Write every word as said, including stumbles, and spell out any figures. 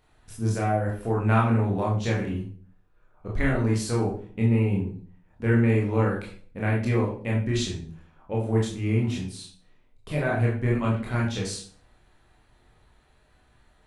desire for nominal longevity, apparently so inane, there may lurk an ideal ambition of which the ancients cannot have been unconscious.